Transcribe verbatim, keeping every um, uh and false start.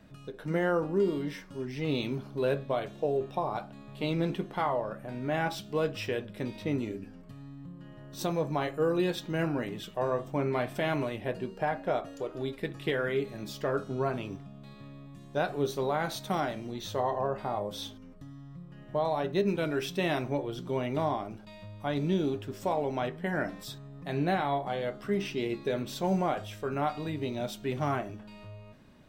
The Khmer Rouge regime, led by Pol Pot, came into power and mass bloodshed continued. Some of my earliest memories are of when my family had to pack up what we could carry and start running. That was the last time we saw our house. While I didn't understand what was going on, I knew to follow my parents, and now I appreciate them so much for not leaving us behind.